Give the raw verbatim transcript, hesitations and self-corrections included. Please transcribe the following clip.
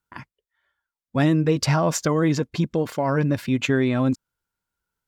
When they tell stories of people far in the future, you know, and